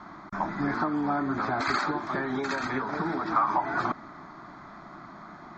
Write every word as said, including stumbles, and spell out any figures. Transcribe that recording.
没看过外面茶不错，但是应该没有中国茶好。